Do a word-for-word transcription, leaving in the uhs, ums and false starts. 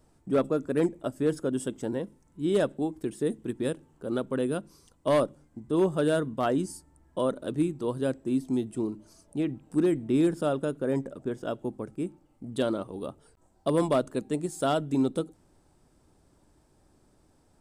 जो आपका current affairs का जो सेक्शन है ये आपको फिर से प्रिपेयर करना पड़ेगा। और दो हज़ार बाईस और अभी दो हज़ार तेईस में जून, ये पूरे डेढ़ साल का करंट अफेयर्स आपको पढ़ के जाना होगा। अब हम बात करते हैं कि सात दिनों तक